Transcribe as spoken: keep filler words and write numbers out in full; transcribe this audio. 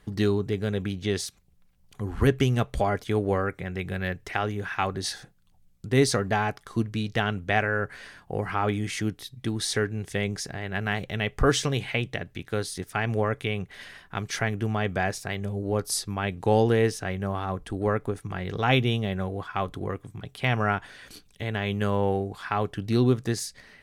do. They're going to be just ripping apart your work, and they're going to tell you how this this or that could be done better, or how you should do certain things. And, and I and I personally hate that, because if I'm working, I'm trying to do my best. I know what my goal is. I know how to work with my lighting. I know how to work with my camera, and I know how to deal with this